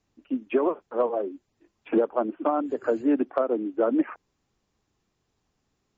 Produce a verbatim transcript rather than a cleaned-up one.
کې جواب غواړي چې افغانستان د قضیې لپاره نظامي